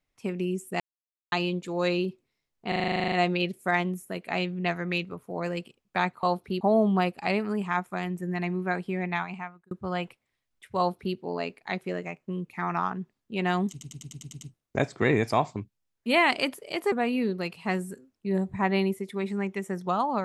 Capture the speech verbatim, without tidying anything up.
activities that I enjoy and I made friends like I've never made before. Like back twelve people home, like I didn't really have friends, and then I move out here and now I have a group of like twelve people like I feel like I can count on, you know. That's great. That's awesome. Yeah, it's it's about you. Like, has you had any situation like this as well, or